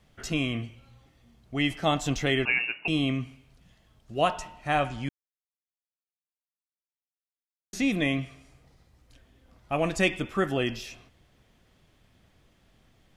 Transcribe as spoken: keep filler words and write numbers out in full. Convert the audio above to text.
We've concentrated on the theme, what have you? This evening, I want to take the privilege